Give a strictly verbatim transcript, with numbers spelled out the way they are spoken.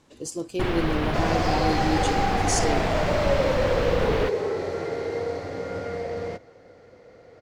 is located in the Lehigh Valley region of the state.